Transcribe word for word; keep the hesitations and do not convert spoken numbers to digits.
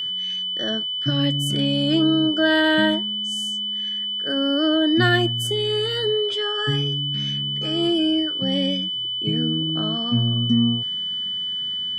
The parting glass, good night and joy be with you all.